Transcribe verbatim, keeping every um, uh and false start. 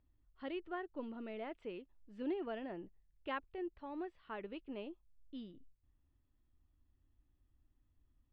हरिद्वार कुंभमेळ्याचे जुने वर्णन captain Thomas हार्डविकने इ.